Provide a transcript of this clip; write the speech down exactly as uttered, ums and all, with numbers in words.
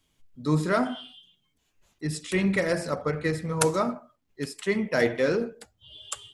दूसरा स्ट्रिंग का S upper case में होगा, स्ट्रिंग टाइटल